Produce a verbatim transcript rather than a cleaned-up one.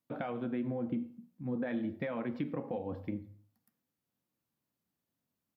a causa dei molti modelli teorici proposti.